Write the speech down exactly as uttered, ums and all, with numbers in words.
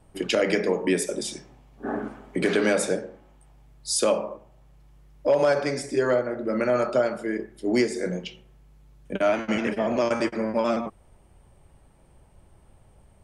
If you try to get out base of this. You get me I say? So, all my things stay right now, but I don't have time for, for waste energy. You know what I mean? If I'm not even one